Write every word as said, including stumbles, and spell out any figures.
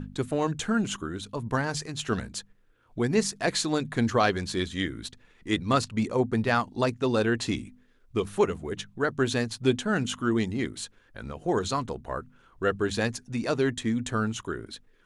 to form turn screws of brass instruments. When this excellent contrivance is used, it must be opened out like the letter T, the foot of which represents the turn screw in use, and the horizontal part represents the other two turn screws.